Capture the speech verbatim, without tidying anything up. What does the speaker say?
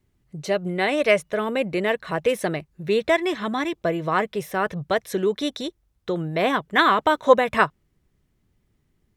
जब नए रेस्तरां में डिनर खाते समय वेटर ने हमारे परिवार के साथ बदसलूकी की तो मैं अपना आपा खो बैठा।